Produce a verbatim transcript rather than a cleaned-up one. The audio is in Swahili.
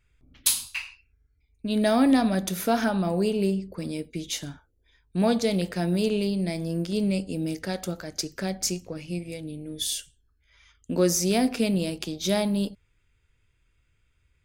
Ninaona matufaha mawili kwenye picha. Moja ni kamili na nyingine imekatwa katikati, kwa hivyo ni nusu. Ngozi yake ni ya kijani.